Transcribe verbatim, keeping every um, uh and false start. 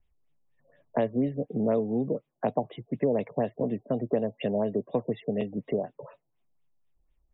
Aziz Maouhoub a participé à la création du Syndicat national des professionnels du théâtre.